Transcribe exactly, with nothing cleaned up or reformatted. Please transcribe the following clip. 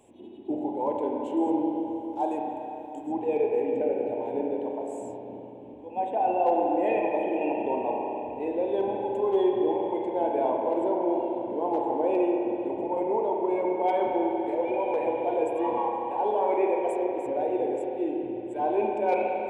uku ga watan Jun alif dubu ɗaya da ɗari tara da tamanin da takwas. To masha Allah me ne makasudin wannan fito wannan? Eh lalle mun fito ne domin mu tuna da gwarzon mu Imam Khomeini da kuma nuna goyon bayan mu da ƴan uwan mu ƴan Palestine da Allah wadai da ƙasar Isra'ila da suke zaluntar